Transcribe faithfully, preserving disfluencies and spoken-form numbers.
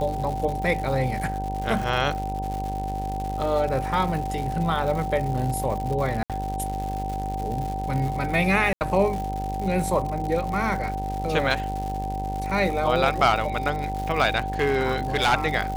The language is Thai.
งน้องกงเต็กอะไรเงี้ยอ่าฮะเออแต่ถ้ามันจริงขึ้นมาแล้วมันเป็นเงินสดด้วยนะมันมันไม่ง่ายนะเพราะเงินสดมันเยอะมากอ่ะใช่ไหมใช่แล้วร้อยล้านบาทมันนั่งเท่าไหร่นะคือคือล้านนึงอ่ะ